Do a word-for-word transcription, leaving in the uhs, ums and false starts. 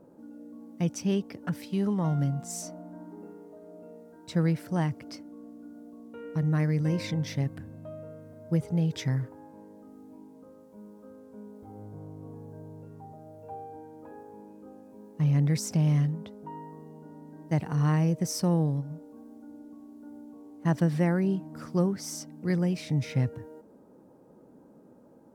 I take a few moments to reflect on my relationship with nature. I understand that I, the soul, have a very close relationship